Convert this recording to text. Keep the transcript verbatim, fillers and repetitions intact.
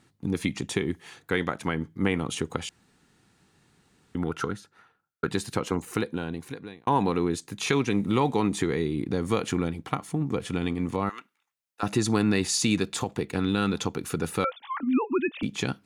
in the future too. Going back to my main answer to your question, more choice. But just to touch on Flip Learning, Flip Learning, our model is the children log onto a their virtual learning platform, virtual learning environment. That is when they see the topic and learn the topic for the first time, not with a teacher.